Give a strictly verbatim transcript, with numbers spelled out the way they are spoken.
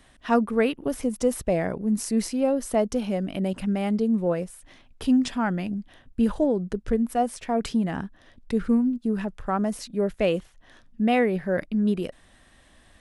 How great was his despair when Soussio said to him in a commanding voice, "King Charming, behold the Princess Troutina, to whom you have promised your faith. Marry her immediately."